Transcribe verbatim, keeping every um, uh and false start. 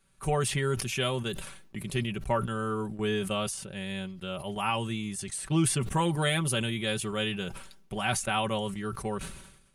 course, here at the show that you continue to partner with us and uh, allow these exclusive programs. I know you guys are ready to blast out all of your core